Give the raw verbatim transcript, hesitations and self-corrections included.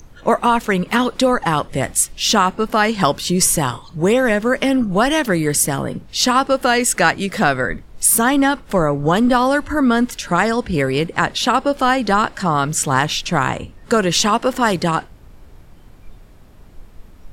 or offering outdoor outfits, Shopify helps you sell. Wherever and whatever you're selling, Shopify's got you covered. Sign up for a one dollar per month trial period at shopify.com slash try. Go to Shopify.